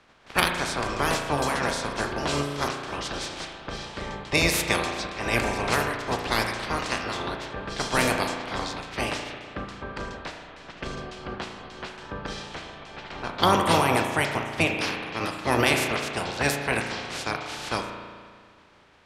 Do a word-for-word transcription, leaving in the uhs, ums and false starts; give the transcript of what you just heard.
Practice of mindful awareness of their own thought processes. These skills enable the learner to apply the content knowledge to bring about positive change. Now, ongoing and frequent feedback on the formation of skills is critical to such self